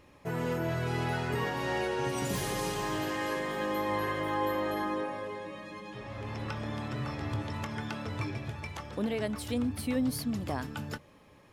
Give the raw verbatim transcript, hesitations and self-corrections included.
오늘에 간추린 주요 뉴스입니다.